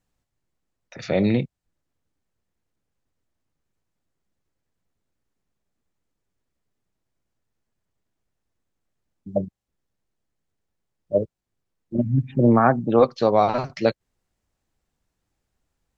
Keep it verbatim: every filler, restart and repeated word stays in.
انت فاهمني؟ أنا هقفل معاك دلوقتي وابعت لك